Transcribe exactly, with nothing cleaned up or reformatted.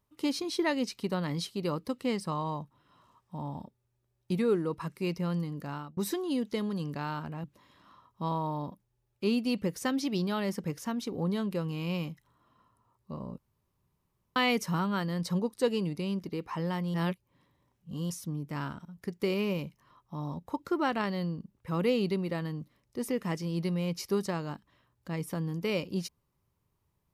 그렇게 신실하게 지키던 안식일이 어떻게 해서 어, 일요일로 바뀌게 되었는가? 무슨 이유 때문인가? 어, 에이디 백삼십이 년에서 백삼십오 년경에 어, 로마에 저항하는 전국적인 유대인들의 반란이 있습니다. 그때 어, 코크바라는 별의 이름이라는 뜻을 가진 이름의 지도자가 있었는데 이